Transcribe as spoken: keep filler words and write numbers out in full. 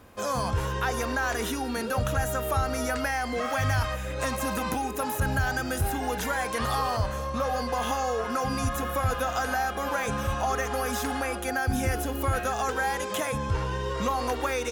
Uh, I am not a human, don't classify me a mammal. When I enter the booth, I'm synonymous to a dragon. Uh, lo and behold, no need to further elaborate. All that noise you making, I'm here to further eradicate. Long awaited.